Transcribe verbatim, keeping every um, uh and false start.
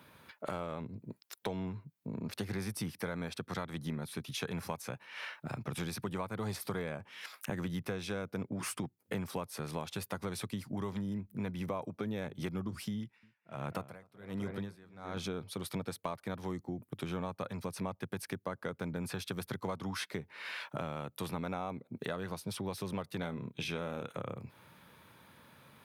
v tom, v těch rizicích, které my ještě pořád vidíme, co se týče inflace. Protože když se podíváte do historie, jak vidíte, že ten ústup inflace, zvláště z takhle vysokých úrovní, nebývá úplně jednoduchý. Ta trajektorie není úplně zjevná, že se dostanete zpátky na dvojku, protože ona, ta inflace má typicky pak tendenci ještě vystrkovat růžky. To znamená, já bych vlastně souhlasil s Martinem, že